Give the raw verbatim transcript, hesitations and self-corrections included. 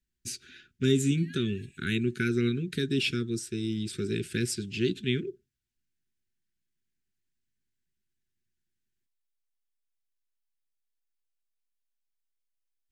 Mas então, aí no caso ela não quer deixar vocês fazerem festa de jeito nenhum?